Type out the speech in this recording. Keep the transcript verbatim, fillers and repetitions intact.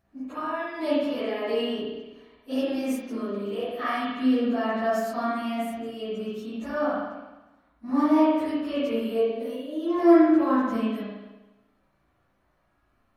पढ्ने खेलाडी am S धोनीले आइपिएलबाट सन्यास लिएदेखि त मलाई क्रिकेट हेर्नै मन पर्दैन।